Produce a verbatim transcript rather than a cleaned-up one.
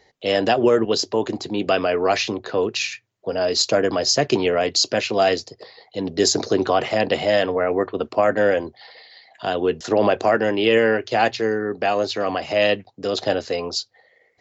And that word was spoken to me by my Russian coach. When I started my second year, I specialized in a discipline called hand-to-hand, where I worked with a partner and I would throw my partner in the air, catch her, balance her on my head, those kind of things.